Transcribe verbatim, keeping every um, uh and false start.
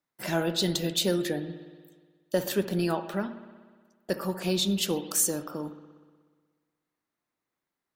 Courage and Her Children, The Threepenny Opera, The Caucasian Chalk Circle.